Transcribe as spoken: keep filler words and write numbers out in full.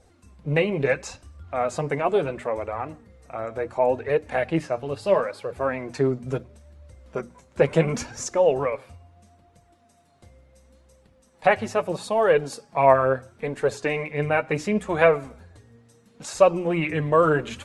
named it uh, something other than Troodon. Uh, they called it Pachycephalosaurus, referring to the, the thickened skull roof. Pachycephalosaurids are interesting in that they seem to have suddenly emerged